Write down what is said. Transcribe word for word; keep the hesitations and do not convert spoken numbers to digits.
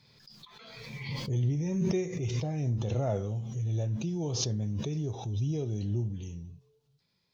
El vidente está enterrado en el antiguo cementerio judío de Lublin.